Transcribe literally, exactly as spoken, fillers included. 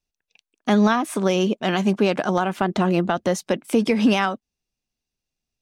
And lastly, and I think we had a lot of fun talking about this, but figuring out